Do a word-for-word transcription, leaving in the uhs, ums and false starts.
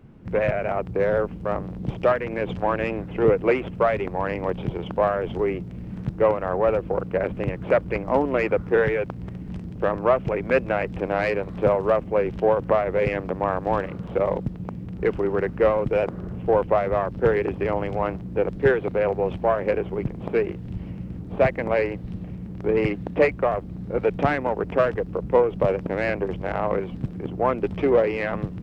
bad out there from starting this morning through at least Friday morning, which is as far as we go in our weather forecasting, excepting only the period from roughly midnight tonight until roughly four or five a m tomorrow morning. So if we were to go, that four or five hour period is the only one that appears available as far ahead as we can see. Secondly, the takeoff, uh, the time over target proposed by the commanders now is, is one to two a m